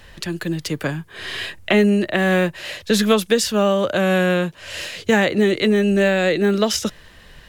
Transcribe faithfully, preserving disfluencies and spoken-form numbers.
aan kunnen tippen. En uh, dus ik was best wel uh, ja, in een, in een, uh, in een lastig